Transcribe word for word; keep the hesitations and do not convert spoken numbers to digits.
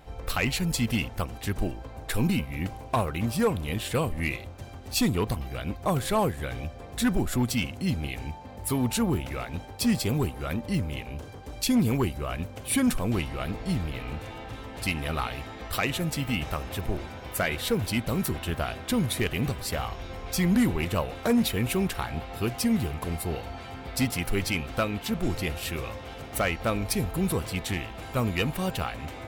台山基地党支部成立于二零一二年十二月，现有党员二十二人，支部书记一名，组织委员、纪检委员一名，青年委员、宣传委员一名。近年来，台山基地党支部在上级党组织的正确领导下，紧密围绕安全生产和经营工作，积极推进党支部建设，在党建工作机制、党员发展、